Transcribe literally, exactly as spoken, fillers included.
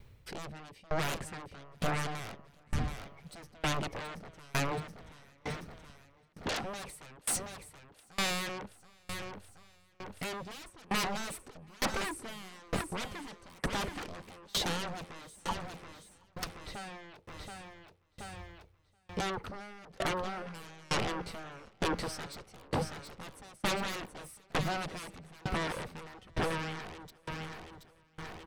So even if you like something, why not? Just doing it all the time. That makes sense. It makes sense. And, and, and last but not least, what is, uh, what is a tech that you can share with us, with us to, to, to include a new hire into, into such a team? To such a, let's say someone is a really great example of an entrepreneurial